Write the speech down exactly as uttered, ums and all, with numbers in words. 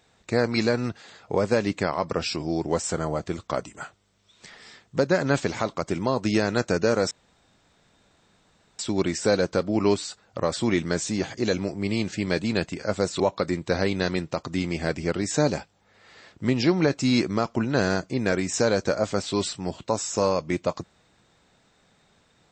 كاملا، وذلك عبر الشهور والسنوات القادمة. بدأنا في الحلقة الماضية نتدارس رسالة بولس رسول المسيح إلى المؤمنين في مدينة أفس، وقد انتهينا من تقديم هذه الرسالة. من جملة ما قلنا إن رسالة أفسس مختصة بتقديم